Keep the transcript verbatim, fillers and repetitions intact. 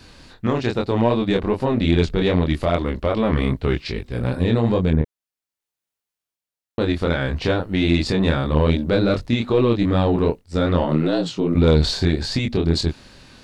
Non c'è stato modo di approfondire, speriamo di farlo in Parlamento, eccetera. E non va bene. Di Francia, vi segnalo il bell'articolo di Mauro Zanon sul sito del